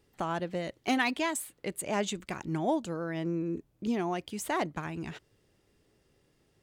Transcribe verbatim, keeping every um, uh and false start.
thought of it. And I guess it's as you've gotten older and, you know, like you said, buying a